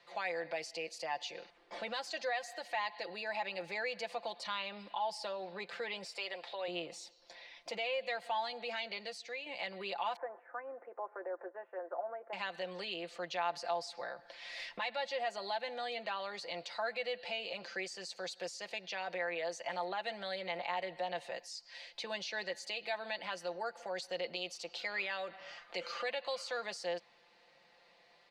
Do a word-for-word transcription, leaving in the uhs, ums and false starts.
required by state statute. We must address the fact that we are having a very difficult time also recruiting state employees. Today, they're falling behind industry, and we often train people for their positions only to have them leave for jobs elsewhere. My budget has eleven million dollars in targeted pay increases for specific job areas and eleven million dollars in added benefits to ensure that state government has the workforce that it needs to carry out the critical services